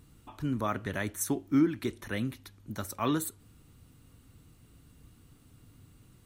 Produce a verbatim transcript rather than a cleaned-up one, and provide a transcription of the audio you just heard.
Der Lappen war bereits so ölgetränkt, dass alles